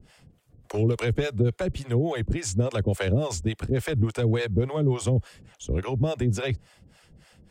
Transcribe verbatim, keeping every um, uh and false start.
Pour le préfet de Papineau et président de la conférence des préfets de l'Outaouais, Benoît Lauzon, ce regroupement des directeurs